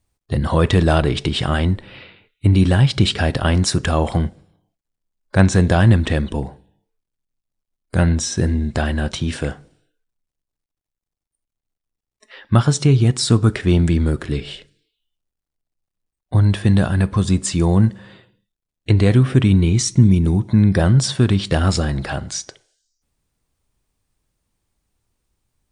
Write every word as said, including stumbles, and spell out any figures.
Denn heute lade ich dich ein, in die Leichtigkeit einzutauchen, ganz in deinem Tempo, ganz in deiner Tiefe. Mach es dir jetzt so bequem wie möglich und finde eine Position, in der du für die nächsten Minuten ganz für dich da sein kannst.